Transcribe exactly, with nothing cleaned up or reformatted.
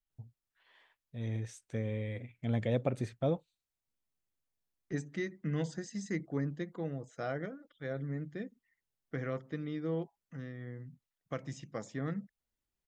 este, en la que haya participado. Es que no sé si se cuente como saga realmente, pero ha tenido eh, participación